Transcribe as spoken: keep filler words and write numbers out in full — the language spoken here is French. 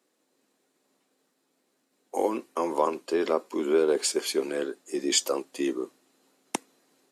On inventait la pudeur exceptionnelle et distinctive.